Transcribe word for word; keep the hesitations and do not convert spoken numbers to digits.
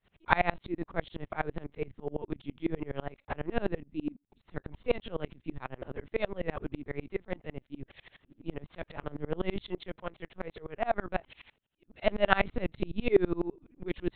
I asked you the question, if I was unfaithful, what would you do? And you're like, I don't know, that'd be circumstantial. Like if you had another family, that would be very different than if you, you know, stepped down on the relationship once or twice or whatever. But, and then I said to you, which was